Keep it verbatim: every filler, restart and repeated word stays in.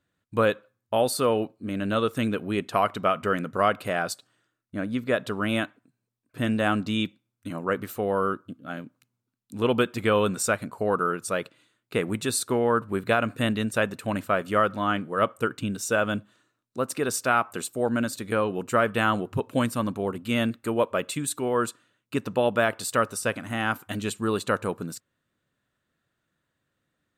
But also, I mean, another thing that we had talked about during the broadcast, you know, you've got Durant pinned down deep, you know, right before a little bit to go in the second quarter. It's like, okay, we just scored. We've got him pinned inside the twenty-five-yard line. We're up thirteen to seven. Let's get a stop. There's four minutes to go. We'll drive down. We'll put points on the board again, go up by two scores, get the ball back to start the second half, and just really start to open this.